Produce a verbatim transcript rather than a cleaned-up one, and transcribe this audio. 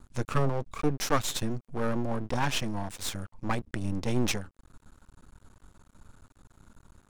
the colonel could trust him where a more dashing officer might be in danger.